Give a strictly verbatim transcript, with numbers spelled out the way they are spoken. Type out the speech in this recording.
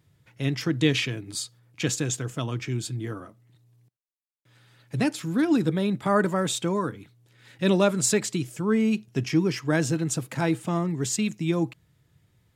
and traditions, just as their fellow Jews in Europe. And that's really the main part of our story. In eleven sixty-three, the Jewish residents of Kaifeng received the oak